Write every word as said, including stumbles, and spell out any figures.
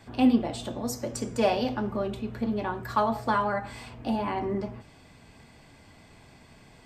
any vegetables, but today I'm going to be putting it on cauliflower and